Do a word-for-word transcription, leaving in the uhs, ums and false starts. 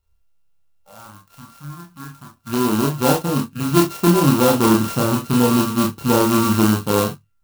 Kesinlikle çok güzel olur. Zaten biz de kullanıyoruz abi böyle bir tane kullanıcı bir klavye üzerine falan.